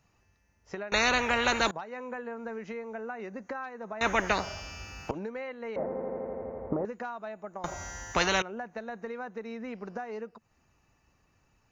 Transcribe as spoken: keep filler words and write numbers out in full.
சில நேரங்கள்ல அந்த பயங்கள் இருந்த விஷயங்கள்லாம் எதுக்கா இதை பயப்பட்டோம்? ஒண்ணுமே இல்லையே, எதுக்கா பயப்பட்டோம்? இப்ப இதுல நல்ல தெல்ல தெளிவா தெரியுது, இப்படித்தான் இருக்கும்.